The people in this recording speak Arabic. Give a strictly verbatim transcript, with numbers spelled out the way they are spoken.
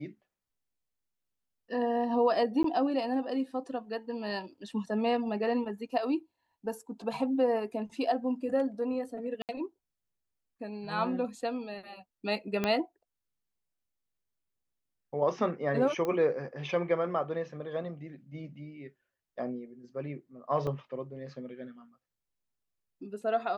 اكيد. آه، هو قديم قوي لان انا بقالي فتره بجد م- مش مهتمه بمجال المزيكا قوي. بس كنت بحب، كان في ألبوم كده لدنيا سمير غانم، كان عامله مم. هشام آه، م- جمال. هو اصلا اللي يعني هو شغل هشام جمال مع دنيا سمير غانم دي دي دي يعني بالنسبه لي من اعظم فترات دنيا سمير غانم عامه. بصراحه